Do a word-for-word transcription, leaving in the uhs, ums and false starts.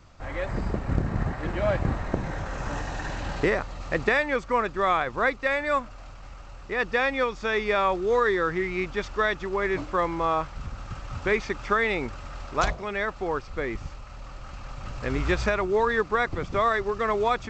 I guess, enjoy. Yeah, and Daniel's going to drive, right Daniel? Yeah, Daniel's a uh, warrior. He, he just graduated from uh, basic training, Lackland Air Force Base. And he just had a warrior breakfast. All right, we're going to watch him.